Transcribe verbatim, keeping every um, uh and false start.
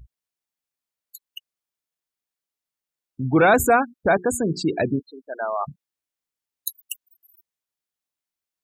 Gurasa ta kasance abincin Kanawa.